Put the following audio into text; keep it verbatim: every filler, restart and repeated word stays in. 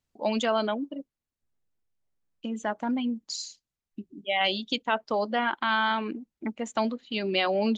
onde ela não pre exatamente. E é aí que tá toda a a questão do filme, é onde